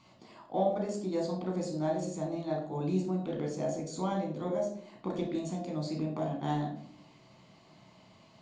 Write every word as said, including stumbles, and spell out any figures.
Hombres que ya son profesionales están en el alcoholismo, en perversidad sexual, en drogas, porque piensan que no sirven para nada.